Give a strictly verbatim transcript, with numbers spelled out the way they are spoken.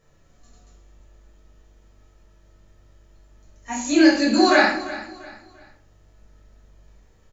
Афина, ты дура!